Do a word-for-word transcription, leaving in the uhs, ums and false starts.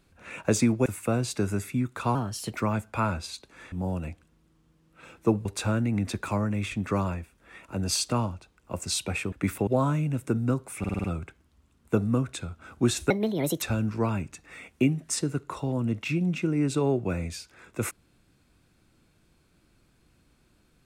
as he waited the first of the few cars to drive past in the morning. The wall turning into Coronation Drive and the start of the special before wine of the milk flowed. The motor was familiar as he turned right into the corner gingerly as always. The